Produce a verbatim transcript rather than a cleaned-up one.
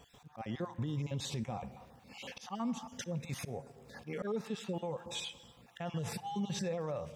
by your obedience to God. Psalms twenty-four, the earth is the Lord's, and the fullness thereof,